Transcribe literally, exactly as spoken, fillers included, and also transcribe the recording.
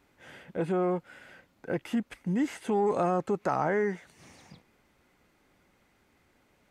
Also er kippt nicht so äh, total